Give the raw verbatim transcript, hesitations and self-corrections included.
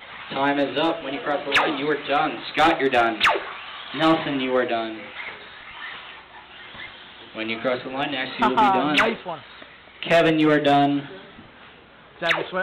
Time is up. When you cross the line, you are done. Scott, you're done. Nelson, you are done. When you cross the line, next you will be done. Nice one. Kevin, you are done.